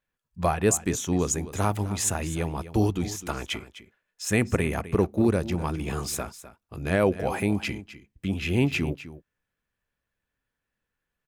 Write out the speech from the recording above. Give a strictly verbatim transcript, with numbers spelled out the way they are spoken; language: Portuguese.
Várias pessoas entravam e saíam a todo instante, sempre à procura de uma aliança, anel, corrente, pingente ou